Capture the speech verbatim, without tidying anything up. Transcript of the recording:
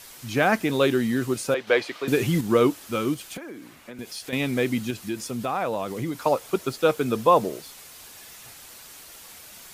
Jack in later years would say basically that he wrote those too, and that Stan maybe just did some dialogue. He would call it put the stuff in the bubbles.